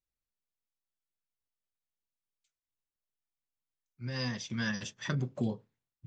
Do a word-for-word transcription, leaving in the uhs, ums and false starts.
ماشي ماشي، بحب الكورة.